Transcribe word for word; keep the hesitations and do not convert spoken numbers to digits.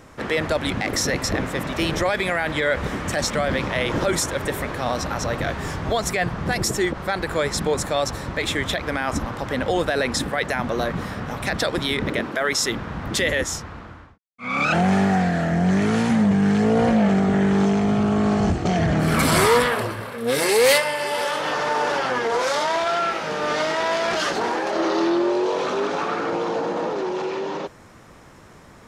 The B M W X six M fifty D, driving around Europe, test driving a host of different cars as I go. Once again, thanks to Van der Kooi Sports Cars. Make sure you check them out, and I'll pop in all of their links right down below. I'll catch up with you again very soon. Cheers.